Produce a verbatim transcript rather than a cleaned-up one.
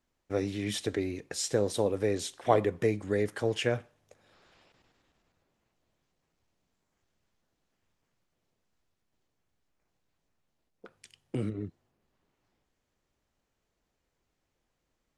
There used to be, still sort of is, quite a big rave culture. Mhm.